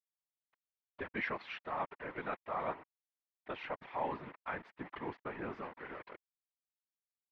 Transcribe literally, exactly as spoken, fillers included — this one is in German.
Der Bischofsstab erinnert daran, dass Schaffhausen einst dem Kloster Hirsau gehörte.